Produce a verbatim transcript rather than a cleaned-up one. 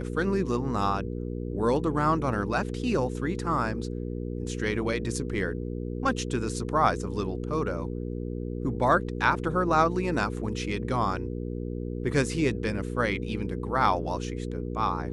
A friendly little nod, whirled around on her left heel three times, and straightaway disappeared, much to the surprise of little Toto, who barked after her loudly enough when she had gone, because he had been afraid even to growl while she stood by.